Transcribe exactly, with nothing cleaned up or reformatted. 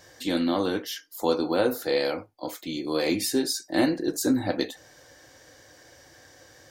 your knowledge for the welfare of the oasis and its inhabitants.